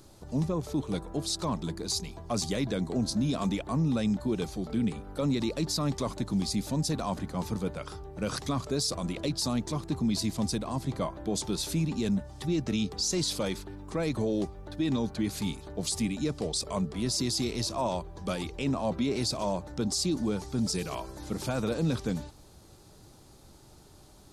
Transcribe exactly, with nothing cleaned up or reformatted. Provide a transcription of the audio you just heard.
onwelvoeglik of skadelik is nie. As jy dink ons nie aan die aanlyn kode voldoen nie, kan jy die Uitsaai Klagtekommissie van Suid-Afrika verwittig. Rig klagtes aan die Uitsaai Klagtekommissie van Suid-Afrika, posbus vier een twee drie ses vyf, Craig Hall twee nul twee vier, of stuur die e-pos aan b c c s a by n a b s a punt co punt z a. Vir verdere inligting